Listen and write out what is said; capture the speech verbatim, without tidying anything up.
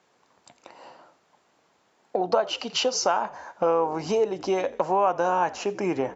удачки часа в гелике влада а четыре